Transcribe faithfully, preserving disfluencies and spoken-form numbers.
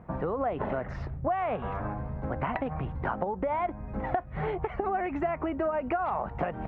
Too late, Toots. Wait! Would that make me double dead? Where exactly do I go? To